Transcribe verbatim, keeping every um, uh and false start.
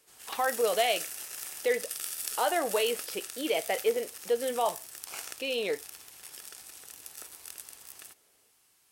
hard-boiled egg, there's other ways to eat it that isn't doesn't involve getting your